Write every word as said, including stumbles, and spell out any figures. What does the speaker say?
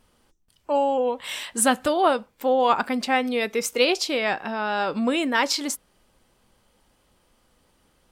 О, зато по окончанию этой встречи э, мы начали